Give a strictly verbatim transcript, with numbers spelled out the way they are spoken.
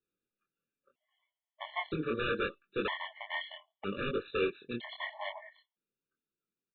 Provided to the in all the states in